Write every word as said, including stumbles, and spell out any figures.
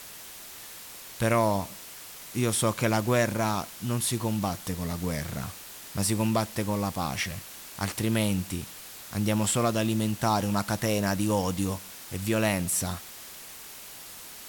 Però io so che la guerra non si combatte con la guerra, ma si combatte con la pace, altrimenti andiamo solo ad alimentare una catena di odio e violenza